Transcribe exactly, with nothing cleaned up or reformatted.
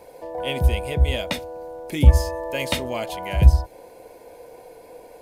anything, hit me up. Peace. Thanks for watching, guys.